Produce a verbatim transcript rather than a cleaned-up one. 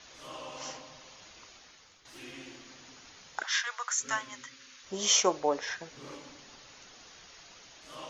Ошибок станет еще больше.